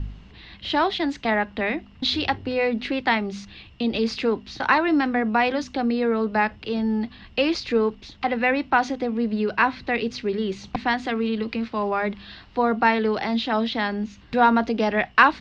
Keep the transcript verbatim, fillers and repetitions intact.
Xiaoxian's character, she appeared three times in Ace Troops. So I remember Bailu's cameo role back in Ace Troops had a very positive review after its release. Fans are really looking forward for Bailu and Xiaoxian's drama together after